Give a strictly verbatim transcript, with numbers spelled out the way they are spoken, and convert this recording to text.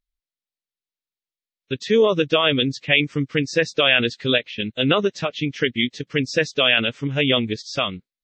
The two other diamonds came from Princess Diana's collection, another touching tribute to Princess Diana from her youngest son.